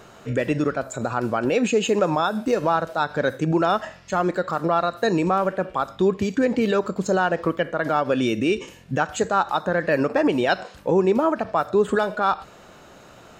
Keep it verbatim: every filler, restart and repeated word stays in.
වැඩි දුරටත් සඳහන් වන්නේ විශේෂයෙන්ම මාධ්‍ය වාර්තා කර තිබුණා චාමික කරුණාරත්න නිමාවට පත් වූ ටී ට්වෙන්ටි ලෝක කුසලාන ක්‍රිකට් තරගාවලියේදී දක්ෂතා අතරට නොපැමිණියත් ඔහු නිමාවට පත් වූ ශ්‍රී ලංකා